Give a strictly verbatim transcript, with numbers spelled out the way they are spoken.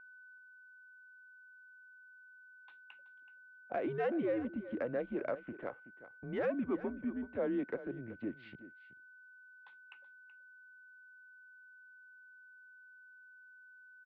A ina Niamey take a nahiyar Afirka? Niamey babban birnin tarayyar ƙasar Nijar ce.